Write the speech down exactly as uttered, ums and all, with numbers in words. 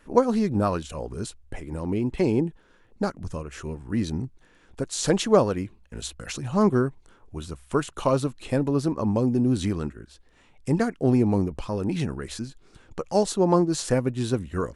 While he acknowledged all this, Paganel maintained, not without a show of reason, that sensuality, and especially hunger, was the first cause of cannibalism among the New Zealanders, and not only among the Polynesian races, but also among the savages of Europe.